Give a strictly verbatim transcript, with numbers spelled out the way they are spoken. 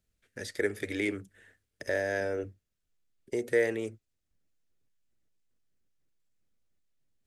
ايس كريم في جليم. آه ايه تاني؟